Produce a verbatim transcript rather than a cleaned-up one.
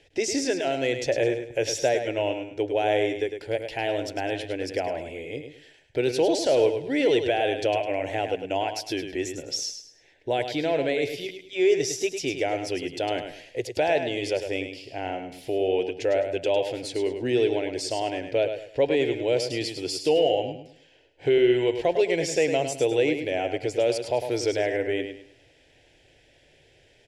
This isn't only a, t- a statement on the way that Kaelin's management is going here, but it's also a really bad indictment on how the Knights do business. Like, you know what I mean? If you, you either stick to your guns or you don't. It's bad news, I think, um, for the the Dolphins, who are really wanting to sign him, but probably even worse news for the Storm, who are probably going to see Munster leave now because those coffers are now going to be